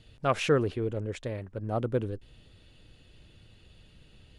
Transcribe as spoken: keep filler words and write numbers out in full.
Now surely he would understand, but not a bit of it.